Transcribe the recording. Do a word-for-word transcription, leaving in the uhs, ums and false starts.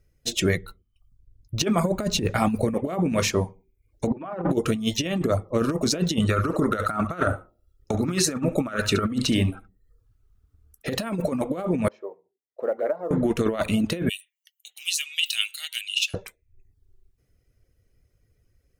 ekicweka. Gyemaho kakye aha mukono gwa bumosho oguma aha ruguuto nyigyendwa orurikuza Jinja rurikuruga Kampala ogumizemu kumara kilomita ina. Heta aha mukono gwa bumosho kuragara aha ruguuto rwa Entebbe ogumizemu mita nkaaga n'ishatu.